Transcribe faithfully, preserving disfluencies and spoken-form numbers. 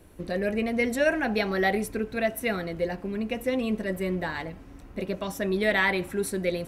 All'ordine del giorno abbiamo la ristrutturazione della comunicazione intraaziendale perché possa migliorare il flusso delle